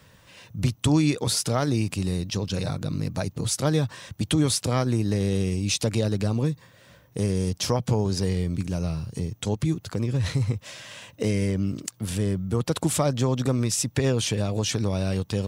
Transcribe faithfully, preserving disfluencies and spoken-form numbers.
ביטוי אוסטרלי, כי לג'ורג' היה גם בית באוסטרליה, ביטוי אוסטרלי להשתגע לגמרי. טרופו זה בגלל הטרופיות כנראה. ובאותה תקופה ג'ורג' גם סיפר שהראש שלו היה יותר